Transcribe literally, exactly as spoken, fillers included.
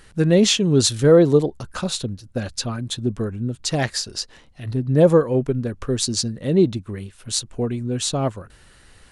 The nation was very little accustomed at that time to the burden of taxes, and had never opened their purses in any degree for supporting their sovereign.